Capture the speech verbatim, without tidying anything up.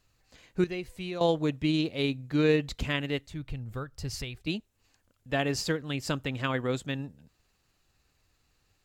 who they feel would be a good candidate to convert to safety. That is certainly something Howie Roseman